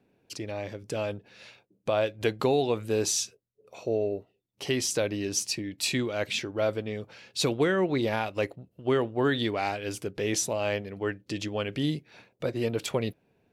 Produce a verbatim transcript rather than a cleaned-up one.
and I have done. But the goal of this whole case study is to two X your revenue. So where are we at? Like, where were you at as the baseline, and where did you want to be by the end of twenty